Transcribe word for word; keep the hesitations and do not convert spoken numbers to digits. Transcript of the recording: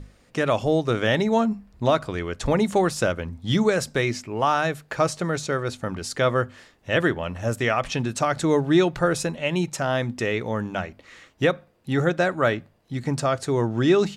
Get a hold of anyone? Luckily, with twenty-four seven U S-based live customer service from Discover, everyone has the option to talk to a real person anytime, day or night. Yep, you heard that right. You can talk to a real